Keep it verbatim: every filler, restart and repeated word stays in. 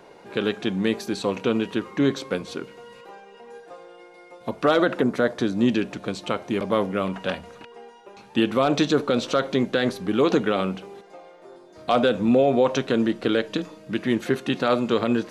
collected makes this alternative too expensive. A private contractor is needed to construct the above-ground tank. The advantage of constructing tanks below the ground are that more water can be collected, between fifty thousand to one hundred